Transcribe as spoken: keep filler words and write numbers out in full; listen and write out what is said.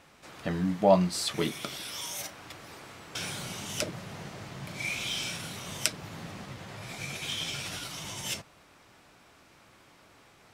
in one sweep.